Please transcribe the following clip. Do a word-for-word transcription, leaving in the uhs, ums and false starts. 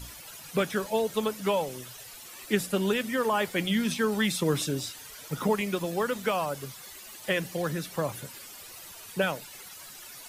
But your ultimate goal is to live your life and use your resources according to the Word of God and for His profit. Now,